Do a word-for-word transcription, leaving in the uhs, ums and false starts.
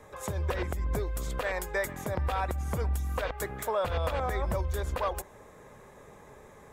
And Daisy Dukes, spandex and body suits at the club. They know just what we're